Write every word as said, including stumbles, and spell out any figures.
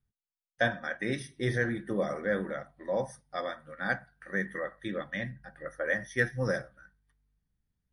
Tanmateix, és habitual veure "love" abandonat retroactivament en referències modernes.